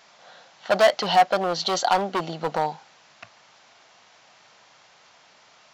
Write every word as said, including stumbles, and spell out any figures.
For that to happen was just unbelievable.